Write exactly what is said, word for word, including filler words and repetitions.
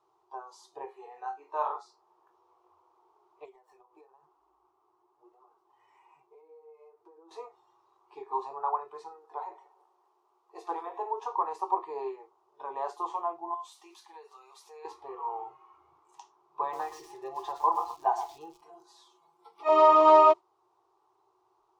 Entonces prefieren las guitarras, ellas se lo pierden, muy demás. Eh, pero sí, que causen una buena impresión entre la gente. Experimenten mucho con esto porque en realidad estos son algunos tips que les doy a ustedes, pero pueden existir de muchas formas. Las quintas.